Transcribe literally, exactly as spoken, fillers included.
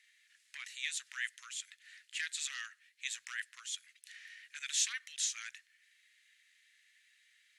But he is a brave person. Chances are he's a brave person. And the disciples said,